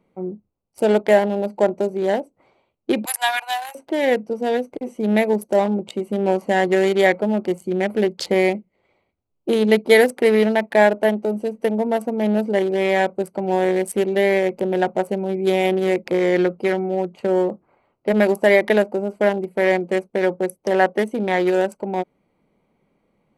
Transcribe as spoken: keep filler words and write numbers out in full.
mm, solo quedan unos cuantos días. Y pues la verdad es que tú sabes que sí me gustaba muchísimo, o sea, yo diría como que sí me fleché y le quiero escribir una carta, entonces tengo más o menos la idea, pues como de decirle que me la pasé muy bien y de que lo quiero mucho, que me gustaría que las cosas fueran diferentes, pero pues te late si me ayudas como